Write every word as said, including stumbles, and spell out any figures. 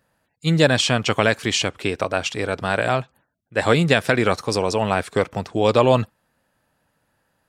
Ingyenesen csak a legfrissebb két adást éred már el, de ha ingyen feliratkozol az onlifekör pont hu oldalon,